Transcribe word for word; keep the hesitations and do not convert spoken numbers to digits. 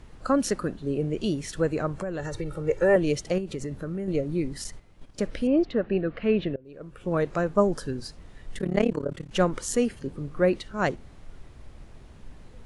Consequently, in the East, where the umbrella has been from the earliest ages in familiar use, it appears to have been occasionally employed by vaulters, to enable them to jump safely from great height.